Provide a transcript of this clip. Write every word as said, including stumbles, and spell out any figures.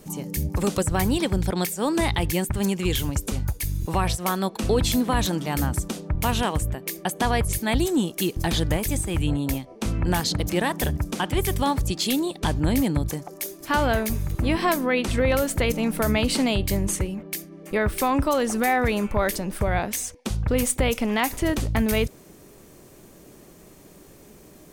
Вы позвонили в информационное агентство недвижимости. Ваш звонок очень важен для нас. Пожалуйста, оставайтесь на линии и ожидайте соединения. Наш оператор ответит вам в течение одной минуты. Hello, you have reached Real Estate Information Agency. Your phone call is very important for us. Please stay connected and wait.